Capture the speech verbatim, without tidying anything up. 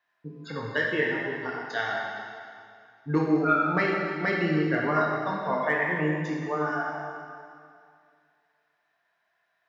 ขนมใต้เตียงอะคุณอาจจะดูไม่ ไม่ดี แต่ว่าต้องขออภัยในที่นี้จริง ๆ ว่า